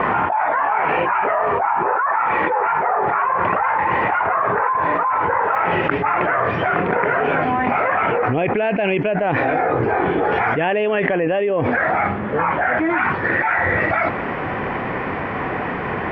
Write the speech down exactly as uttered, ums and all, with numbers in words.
No hay plata, no hay plata. Ya leímos el calendario.